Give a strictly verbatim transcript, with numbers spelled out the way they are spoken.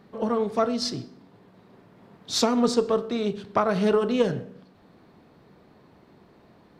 orang Farisi. Sama seperti para Herodian.